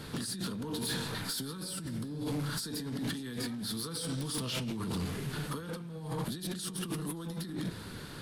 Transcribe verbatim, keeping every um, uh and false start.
предстоит работать, связать судьбу с этими предприятиями, связать судьбу с нашим городом. Поэтому здесь присутствуют руководители